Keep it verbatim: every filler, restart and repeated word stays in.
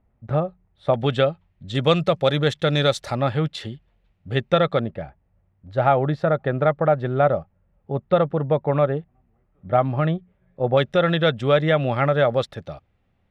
ଧ ସବୁଜ ଜୀବନ୍ତ ପରିବେଷ୍ଟନୀର ସ୍ଥାନ ହେଉଛି ଭିତରକନିକା, ଯାହା ଓଡ଼ିଶାର କେନ୍ଦ୍ରାପଡ଼ା ଜିଲ୍ଲାର ଉତ୍ତର-ପୂର୍ବ କୋଣରେ ବ୍ରାହ୍ମଣୀ ଓ ବୈତରଣୀର ଜୁଆରିଆ ମୁହାଣରେ ଅବସ୍ଥିତ।